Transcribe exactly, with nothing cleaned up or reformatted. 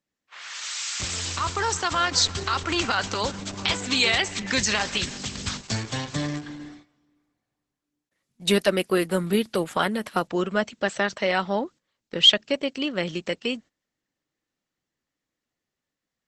આપણો સમાજ, આપણી વાતો, એસબીએસ ગુજરાતી. જો તમે કોઈ ગંભીર તોફાન અથવા પૂરમાંથી પસાર થયા હોવ તો શક્ય તેટલી વહેલી તકે